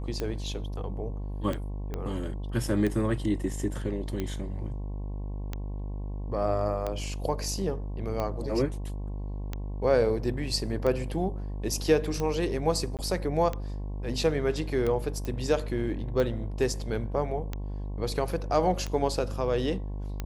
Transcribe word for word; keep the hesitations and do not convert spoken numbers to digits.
coup, il savait qu'Hicham c'était un bon. Ouais. Et voilà. Ouais. Après, ça m'étonnerait qu'il ait testé très longtemps Hicham. Ouais. Bah, je crois que si, hein. Il m'avait raconté Ah que ouais? c'est- Ouais, au début, il s'aimait pas du tout. Et ce qui a tout changé, et moi, c'est pour ça que moi, Hicham, il m'a dit que en fait, c'était bizarre que Iqbal, il me teste même pas, moi. Parce qu'en fait, avant que je commence à travailler,